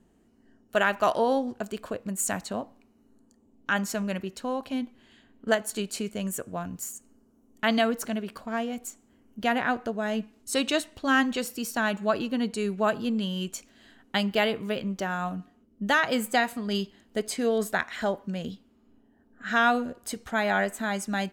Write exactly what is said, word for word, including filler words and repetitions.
But I've got all of the equipment set up. And so I'm going to be talking. Let's do two things at once. I know it's going to be quiet. Get it out the way. So just plan, just decide what you're going to do, what you need, and get it written down. That is definitely the tools that help me. How to prioritize my